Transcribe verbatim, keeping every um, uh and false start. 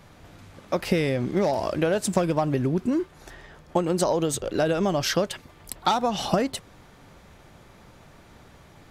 Okay, ja, in der letzten Folge waren wir looten. Und unser Auto ist leider immer noch Schrott. Aber heute